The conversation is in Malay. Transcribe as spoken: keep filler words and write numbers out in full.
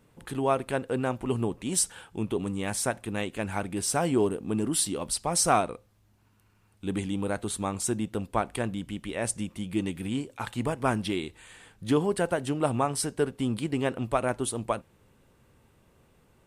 keluarkan enam puluh notis untuk menyiasat kenaikan harga sayur menerusi ops pasar. Lebih lima ratus mangsa ditempatkan di P P S di tiga negeri akibat banjir. Johor catat jumlah mangsa tertinggi dengan empat ratus empat